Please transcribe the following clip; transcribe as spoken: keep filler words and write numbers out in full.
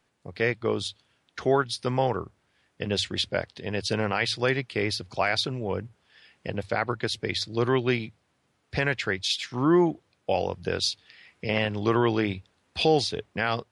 Okay, it goes towards the motor in this respect. And it's in an isolated case of glass and wood. And the fabric of space literally penetrates through all of this and literally pulls it. Now,